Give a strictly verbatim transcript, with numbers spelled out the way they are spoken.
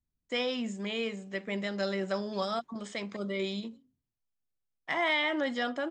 Seis meses, dependendo da lesão, um ano sem poder ir. É, não adianta